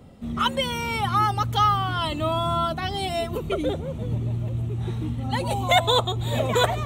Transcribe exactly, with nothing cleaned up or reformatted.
Ambil! Ah, makan! Oh, tarik! Lagi!